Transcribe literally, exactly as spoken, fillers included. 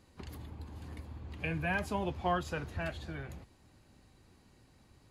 And that's all the parts that attach to the